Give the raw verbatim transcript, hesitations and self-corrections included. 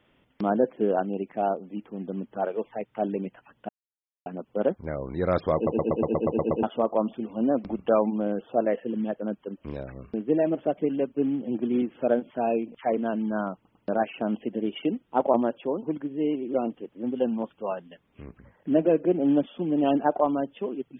ማለት አሜሪካ ቪቶ እንደምታረጋው ሳይታለም የተፈታ ነበር ነው የራሱ አቋም አቋም አቋም ስለሆነ ጉዳዩም እሷ ላይ ስለሚያጠነጥን እዚህ ላይ መርሳት የለብን እንግሊዝ ፈረንሳይ ቻይናና ራሽያን ፌዴሬሽን አቋማቸውን ሁሉ ጊዜ ያንተ ዝም ብለን እንወስደዋለን ነገር ግን እነሱ ምን ያን አቋማቸው